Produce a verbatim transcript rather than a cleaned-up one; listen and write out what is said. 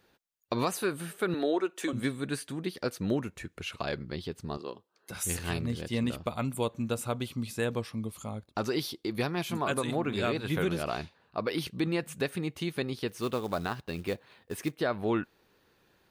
Aber was für, für ein Modetyp, und wie würdest du dich als Modetyp beschreiben, wenn ich jetzt mal so Das kann ich dir nicht darf. beantworten, das habe ich mich selber schon gefragt. Also ich, wir haben ja schon mal also über ich, Mode geredet, ja, fällt mir gerade ein. Aber ich bin jetzt definitiv, wenn ich jetzt so darüber nachdenke, es gibt ja wohl